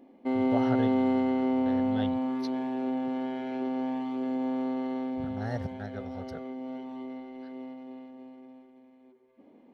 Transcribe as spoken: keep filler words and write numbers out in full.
بحر الميت. انا عارف انها اجابة خاطئة.